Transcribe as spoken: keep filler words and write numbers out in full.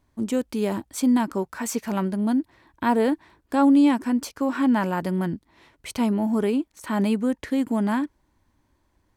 ज्य'तिया चिन्नाखौ खासि खालामदोंमोन आरो गावनि आखान्थिखौ हाना लादोंमोन, फिथाइ महरै सानैबो थै गना